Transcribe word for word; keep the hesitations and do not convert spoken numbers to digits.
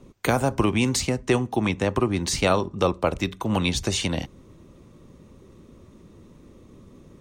Cada província té un comitè provincial del Partit Comunista Xinès.